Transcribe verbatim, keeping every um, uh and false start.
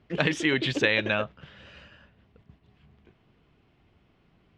I see what you're saying now.